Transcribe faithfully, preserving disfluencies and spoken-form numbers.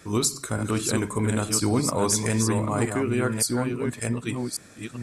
Gerüst kann durch eine Kombination aus Henry-Michael-Reaktion und Henry